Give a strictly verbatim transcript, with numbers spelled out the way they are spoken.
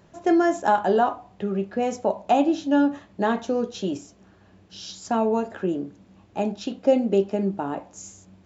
Customers are allowed to request for additional nacho cheese, sour cream, and chicken bacon bites.